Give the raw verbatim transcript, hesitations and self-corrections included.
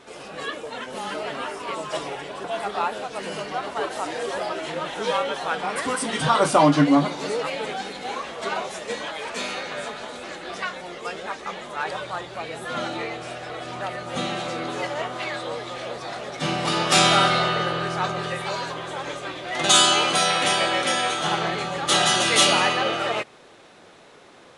Ganz kurz den Gitarre-Soundcheck machen.